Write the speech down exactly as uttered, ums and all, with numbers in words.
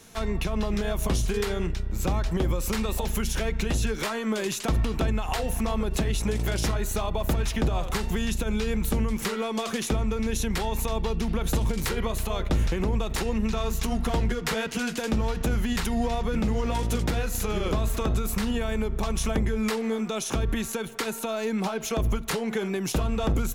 Kann man mehr verstehen. Sag mir, was sind das auch für schreckliche Reime? Ich dachte nur deine Aufnahmetechnik wär scheiße, aber falsch gedacht. Guck wie ich dein Leben zu nem Thriller mach. Ich lande nicht in Bronze, aber du bleibst doch in Silberstack. In hundert Runden, da hast du kaum gebettelt, denn Leute wie du haben nur laute Bässe. Bastard ist nie eine Punchline gelungen, da schreib ich selbst besser im Halbschlaf betrunken. Im Standard bist